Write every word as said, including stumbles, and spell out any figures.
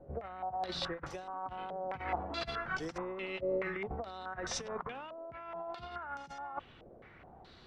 vai chegar, ele vai chegar.